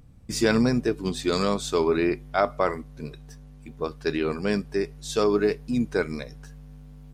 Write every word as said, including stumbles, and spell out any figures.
Inicialmente funcionó sobre ARPANET y posteriormente sobre Internet.